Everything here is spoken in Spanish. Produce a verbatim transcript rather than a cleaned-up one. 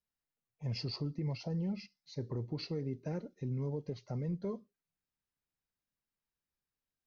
En sus últimos años se propuso editar el Nuevo Testamento.